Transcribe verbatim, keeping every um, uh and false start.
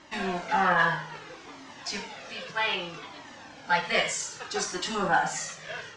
Uh, to be playing like this, just the two of us.